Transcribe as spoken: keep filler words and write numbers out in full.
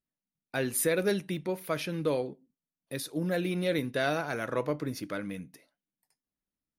Al ser del tipo fashion doll, es una línea orientada a la ropa principalmente.